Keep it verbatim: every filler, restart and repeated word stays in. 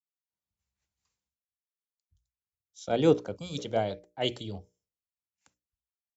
салют какой у тебя ай кью